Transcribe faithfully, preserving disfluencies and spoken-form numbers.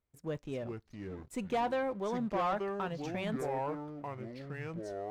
with you. With you. Together we'll Together embark on a, we'll trans- embark on a